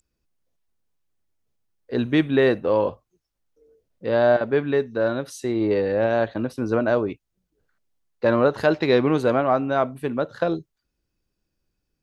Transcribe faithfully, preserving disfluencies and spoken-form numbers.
البي بليد، اه. يا بي بليد ده نفسي، يا كان نفسي من زمان قوي. كان ولاد خالتي جايبينه زمان وقعدنا نلعب بيه في المدخل.